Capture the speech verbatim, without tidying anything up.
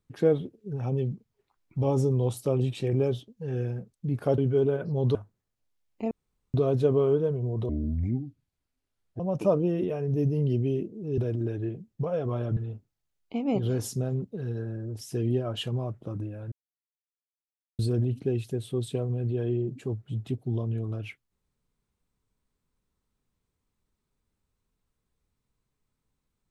tekrar hani bazı nostaljik şeyler e, birkaç böyle moda Evet. da acaba öyle mi moda? Ama tabii yani dediğin gibi e, belleri baya baya bir Evet. resmen e, seviye aşama atladı yani. Özellikle işte sosyal medyayı çok ciddi kullanıyorlar.